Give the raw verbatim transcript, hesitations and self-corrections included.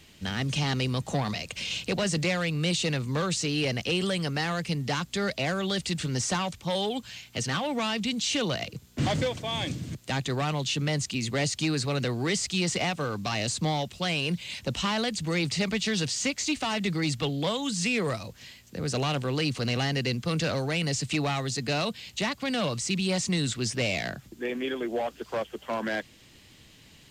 I'm Cammie McCormick. It was a daring mission of mercy. An ailing American doctor airlifted from the South Pole has now arrived in Chile. I feel fine. Doctor Ronald Shemensky's rescue is one of the riskiest ever by a small plane. The pilots braved temperatures of sixty-five degrees below zero. There was a lot of relief when they landed in Punta Arenas a few hours ago. Jack Renault of C B S News was there. They immediately walked across the tarmac.